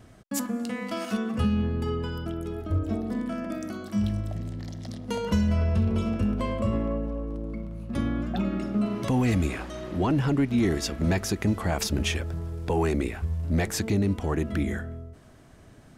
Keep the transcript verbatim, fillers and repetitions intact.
Bohemia, one hundred years of Mexican craftsmanship. Bohemia, Mexican imported beer.